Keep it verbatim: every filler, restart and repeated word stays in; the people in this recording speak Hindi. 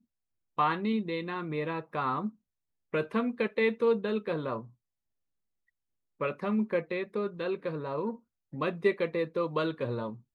पानी देना मेरा काम, प्रथम कटे तो दल कहलाऊ। प्रथम कटे तो दल कहलाऊ, मध्य कटे तो बल कहलाऊ।